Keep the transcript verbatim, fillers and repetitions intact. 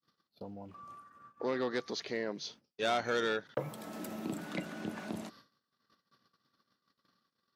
Someone. I'm gonna go get those cams. Yeah, I heard her.